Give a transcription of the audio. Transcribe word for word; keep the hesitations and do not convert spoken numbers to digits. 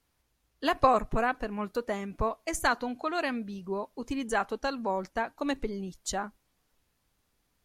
La porpora, per molto tempo, è stato un colore ambiguo utilizzato talvolta come pelliccia.